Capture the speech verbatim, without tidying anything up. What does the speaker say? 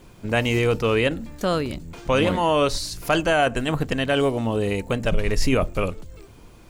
Dani, Diego, ¿todo bien? Todo bien. Podríamos, falta, tendríamos que tener algo como de cuenta regresiva, perdón.